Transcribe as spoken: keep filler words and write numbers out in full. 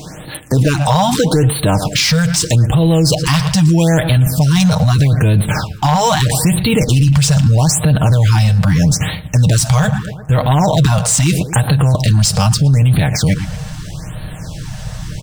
They've got all the good stuff, shirts and polos, activewear, and fine leather goods, all at fifty to eighty percent less than other high-end brands. And the best part? They're all about safe, ethical, and responsible manufacturing.